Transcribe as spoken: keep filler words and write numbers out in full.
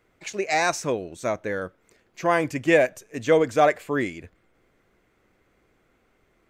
actually assholes out there trying to get Joe Exotic freed.